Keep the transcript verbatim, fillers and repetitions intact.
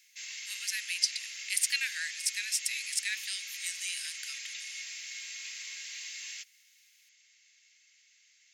What was I made to do? It's gonna hurt, it's gonna sting, it's gonna feel really uncomfortable.